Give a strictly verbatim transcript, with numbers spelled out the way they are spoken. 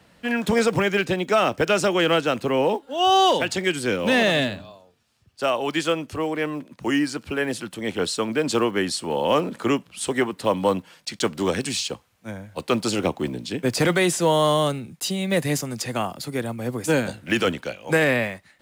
님 통해서 보내드릴 테니까 배달 사고가 일어나지 않도록 오! 잘 챙겨주세요. 네. 자, 오디션 프로그램 보이즈 플래닛을 통해 결성된 제로베이스원 그룹 소개부터 한번 직접 누가 해주시죠. 네. 어떤 뜻을 갖고 있는지. 네, 제로베이스원 팀에 대해서는 제가 소개를 한번 해보겠습니다. 네. 리더니까요. 네.